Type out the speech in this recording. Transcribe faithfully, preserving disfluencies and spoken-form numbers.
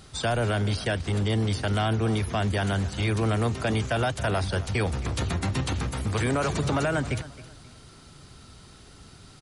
Sara raha misy adineny isan'andro ny fandehanan'ny jiro nanomboka ny talata lasa teo. Boriona Rakotomalala ny